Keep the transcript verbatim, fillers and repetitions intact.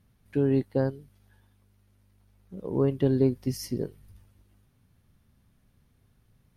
Puerto Rican Winter League this season.